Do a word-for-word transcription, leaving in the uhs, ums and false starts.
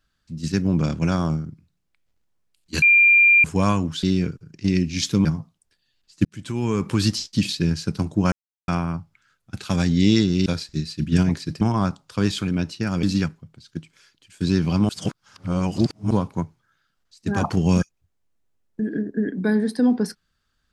Il disait, bon, bah voilà, euh, il y a une voie où c'est. Euh, et justement, c'était plutôt euh, positif. C'est, ça t'encourage à, à travailler et ça, c'est, c'est bien, et cetera. À travailler sur les matières avec plaisir, quoi, parce que tu, tu le faisais vraiment euh, roux, quoi. C'était pas Alors, pour. euh, euh, euh, ben justement, parce que